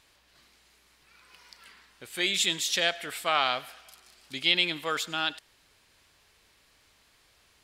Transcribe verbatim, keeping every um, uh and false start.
Ephesians chapter five, beginning in verse nineteen.